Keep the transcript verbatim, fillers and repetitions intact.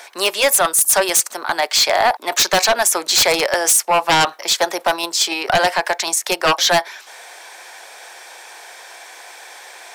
Nie wiedząc, co jest w tym aneksie, przytaczane są dzisiaj słowa świętej pamięci Lecha Kaczyńskiego, że